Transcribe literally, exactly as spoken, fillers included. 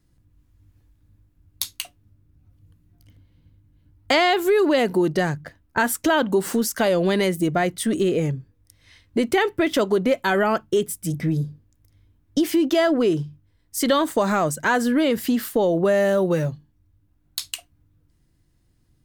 Everywhere go dark as cloud go full sky on Wednesday by two a.m. The temperature go dey around eight degrees. If you get way, sit down for house as rain fit fall well well.